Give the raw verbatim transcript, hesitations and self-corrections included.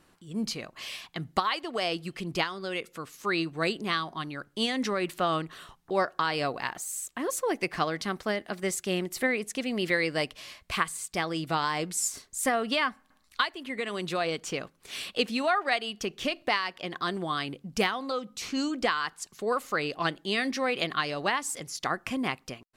into. And by the way, you can download it for free right now on your Android phone or iOS. I also like the color template of this game. It's very, it's giving me very like pastel-y vibes. So yeah, I think you're going to enjoy it too. If you are ready to kick back and unwind, download Two Dots for free on Android and iOS and start connecting.